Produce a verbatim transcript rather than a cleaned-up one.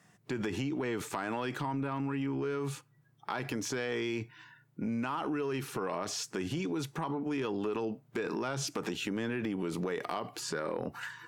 Did the heat wave finally calm down where you live? I can say not really for us. The heat was probably a little bit less, but the humidity was way up. So